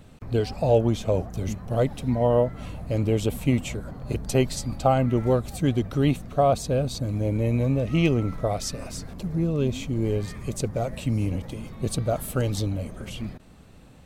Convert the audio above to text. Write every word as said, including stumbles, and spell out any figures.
There's always hope. There's bright tomorrow, and there's a future. It takes some time to work through the grief process and then in, in the healing process. The real issue is it's about community. It's about friends and neighbors.